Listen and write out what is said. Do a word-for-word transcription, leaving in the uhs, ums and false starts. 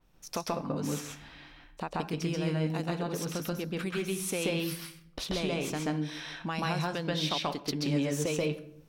Stockholm was that big a deal. I, I thought it was supposed to be a pretty safe place, and then my, my husband shopped it to me as a safe